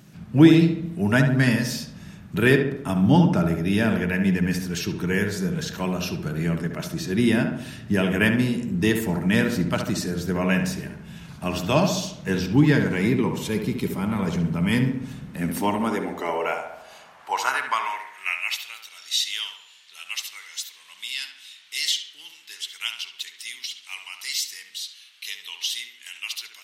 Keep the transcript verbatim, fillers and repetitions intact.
Avui, un any més, rep amb molta alegria el Gremi de Mestres Sucrers de l'Escola Superior de Pastisseria i el Gremi de Forners i Pastissers de València. Als dos els vull agrair l'obsequi que fan a l'Ajuntament en forma de mocaorà. Posar en valor la nostra tradició, la nostra gastronomia, és un dels grans objectius al mateix temps que endolcim el nostre patrimoni.